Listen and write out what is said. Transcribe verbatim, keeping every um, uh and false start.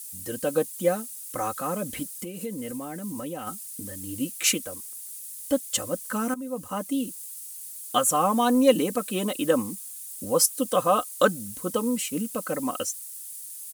द्रुतगत्या प्राकारभित्तेः निर्माणं मया न निरीक्षितम्, तत् चमत्कारमिव भाति। असामान्यलेपकेन इदं वस्तुतः अद्भुतं शिल्पकर्म अस्ति।